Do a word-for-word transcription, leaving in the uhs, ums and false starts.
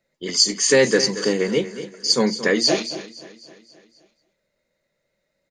Il succède à son frère aîné, Song Taizong.